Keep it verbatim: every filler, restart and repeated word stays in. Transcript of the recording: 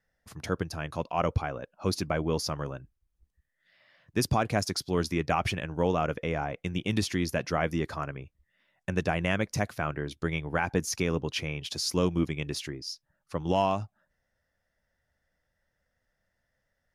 from Turpentine called Autopilot, hosted by Will Summerlin. This podcast explores the adoption and rollout of A I in the industries that drive the economy, and the dynamic tech founders bringing rapid, scalable change to slow-moving industries, from law